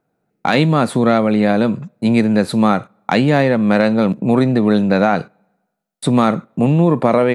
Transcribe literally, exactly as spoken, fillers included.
ஐமா சூறாவளியாலும் இங்கிருந்த சுமார் ஐயாயிரம் மரங்கள் முறிந்து விழுந்ததால் சுமார் முன்னூறு பறவை